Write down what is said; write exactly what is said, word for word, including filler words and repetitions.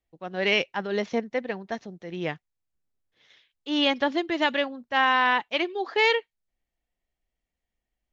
Cuando eres adolescente preguntas tonterías. Y entonces empieza a preguntar, ¿eres mujer?